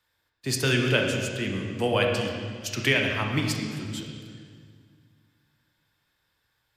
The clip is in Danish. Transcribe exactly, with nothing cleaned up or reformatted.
det sted i uddannelsessystemet, hvor at de studerende har mest indflydelse.